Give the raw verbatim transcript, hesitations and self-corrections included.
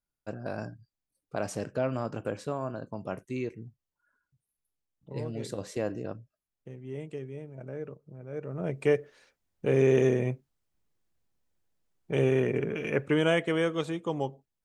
para, para acercarnos a otras personas, compartirlo. Es Oh, muy qué, social, digamos. qué bien, qué bien, me alegro, me alegro, ¿no? Es que eh, eh, es primera vez que veo algo así como